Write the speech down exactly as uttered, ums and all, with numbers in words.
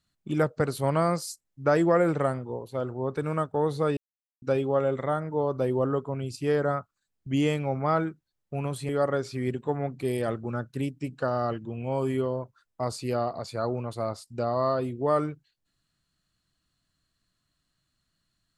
y las personas, da igual el rango, o sea, el juego tiene una cosa y da igual el rango, da igual lo que uno hiciera, bien o mal, uno sí iba a recibir como que alguna crítica, algún odio hacia, hacia uno, o sea, daba igual.